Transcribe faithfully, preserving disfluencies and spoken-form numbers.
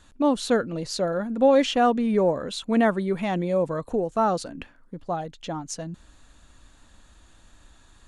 "Most certainly, sir. The boy shall be yours, whenever you hand me over a cool thousand," replied Johnson.